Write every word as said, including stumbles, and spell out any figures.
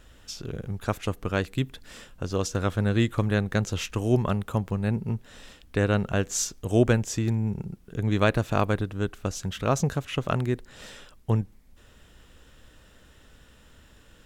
es äh, im Kraftstoffbereich gibt. Also aus der Raffinerie kommt ja ein ganzer Strom an Komponenten, der dann als Rohbenzin irgendwie weiterverarbeitet wird, was den Straßenkraftstoff angeht. Und